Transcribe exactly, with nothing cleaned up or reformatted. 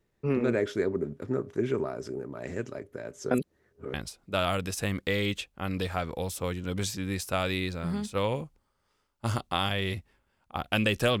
I'm not actually able to, I'm not visualizing it in my head like that. So and that are the same age and they have also university studies and mm-hmm. so I, uh, and they tell